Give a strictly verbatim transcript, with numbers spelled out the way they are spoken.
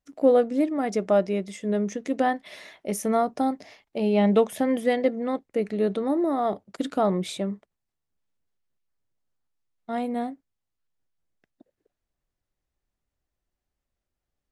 olabilir mi acaba diye düşündüm. Çünkü ben, eee, sınavdan, eee, yani doksanın üzerinde bir not bekliyordum ama kırk almışım. Aynen.